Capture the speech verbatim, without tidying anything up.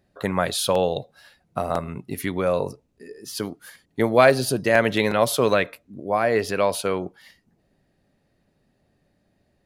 in my soul, um, if you will. So, you know, why is it so damaging? And also, like, why is it also